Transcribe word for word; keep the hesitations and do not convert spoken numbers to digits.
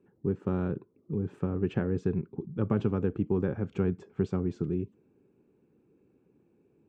with uh with uh, Rich Harris and a bunch of other people that have joined for Sao recently.